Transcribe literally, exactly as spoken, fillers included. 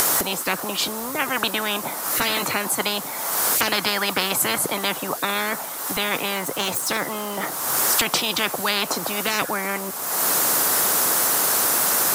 stuff, and you should never be doing high intensity on a daily basis. And if you are, there is a certain strategic way to do that where you're